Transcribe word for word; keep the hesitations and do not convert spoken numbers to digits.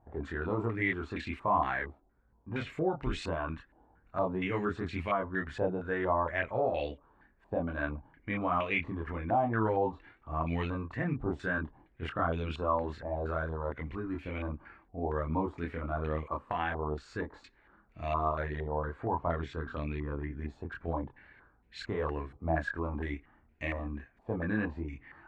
here, those over the age of sixty-five, just four percent of the over sixty-five group said that they are at all feminine. Meanwhile, eighteen to twenty-nine-year-olds, uh, more than ten percent describe themselves as either a completely feminine or a mostly feminine, either a, a five or a six, uh, a, or a four, five, or six on the, uh, the, the six-point scale of masculinity and femininity.